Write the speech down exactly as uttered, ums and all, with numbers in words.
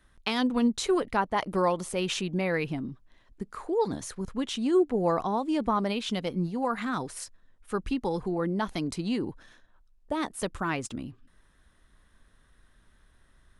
And when Tuat got that girl to say she'd marry him, the coolness with which you bore all the abomination of it in your house, for people who were nothing to you, that surprised me.